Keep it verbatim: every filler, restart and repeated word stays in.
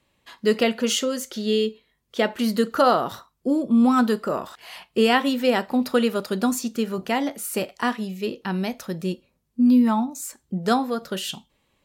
de quelque chose qui est, qui a plus de corps ou moins de corps. Et arriver à contrôler votre densité vocale, c'est arriver à mettre des nuances dans votre chant.